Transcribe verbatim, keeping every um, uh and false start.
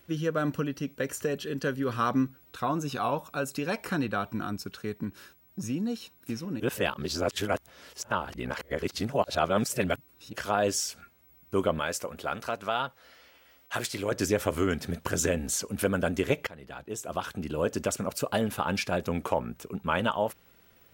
wir hier beim Politik-Backstage-Interview haben, trauen sich auch, als Direktkandidaten anzutreten. Sie nicht? Wieso nicht? Kreis, Bürgermeister und Landrat war, habe ich die Leute sehr verwöhnt mit Präsenz. Und wenn man dann Direktkandidat ist, erwarten die Leute, dass man auch zu allen Veranstaltungen kommt. Und meine Aufgabe